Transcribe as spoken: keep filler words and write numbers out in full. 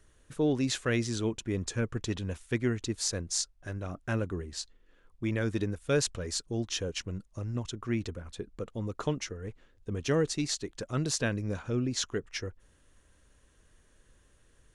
If all these phrases ought to be interpreted in a figurative sense and are allegories, we know that in the first place all churchmen are not agreed about it, but on the contrary, the majority stick to understanding the Holy Scripture